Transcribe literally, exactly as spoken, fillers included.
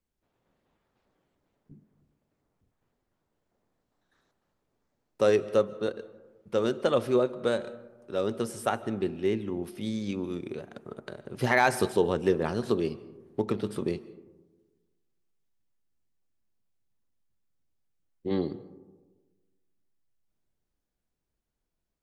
طيب طب طب انت لو في وجبة، لو انت بس الساعة اتنين بالليل وفي في حاجة عايز تطلبها دليفري، هتطلب ايه؟ ممكن تطلب ايه؟ امم